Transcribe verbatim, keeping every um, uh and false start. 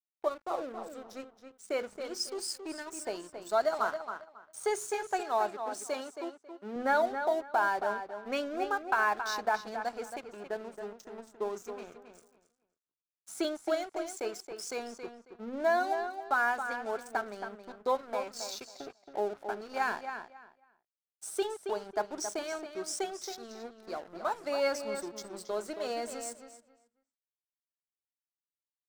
quanto ao uso de serviços financeiros. Olha lá, sessenta e nove por cento não pouparam nenhuma parte da renda recebida nos últimos doze meses. cinquenta e seis por cento não fazem orçamento doméstico ou familiar. cinquenta por cento sentiam que alguma vez nos últimos doze meses